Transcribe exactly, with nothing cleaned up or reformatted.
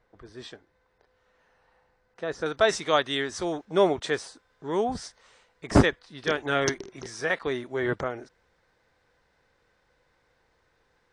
position. Okay, so the basic idea is all normal chess rules, except you don't know exactly where your opponent's